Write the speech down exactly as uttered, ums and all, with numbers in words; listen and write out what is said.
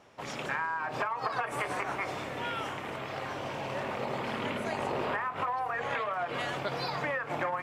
Ah, don't. That's all into a spin going.